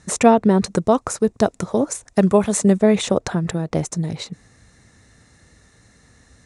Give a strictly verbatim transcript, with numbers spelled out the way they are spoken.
Strad mounted the box, whipped up the horse, and brought us in a very short time to our destination.